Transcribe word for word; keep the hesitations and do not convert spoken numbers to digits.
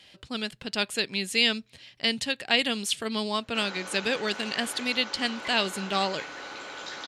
Plymouth Patuxent Museum and took items from a Wampanoag exhibit worth an estimated ten thousand dollars.